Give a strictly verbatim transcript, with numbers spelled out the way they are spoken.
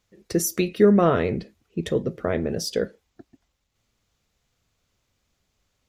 "To speak your mind," he told the Prime Minister.